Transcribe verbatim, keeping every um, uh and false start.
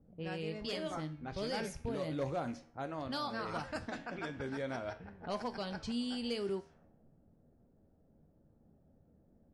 Eh, piensen, podés, pueden. Lo, los Guns. Ah, no, no, no, no. No entendía nada. Ojo con Chile, Uruguay.